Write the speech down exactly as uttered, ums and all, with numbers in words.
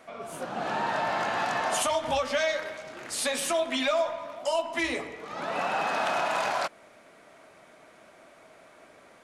Son projet, c'est son bilan Empire.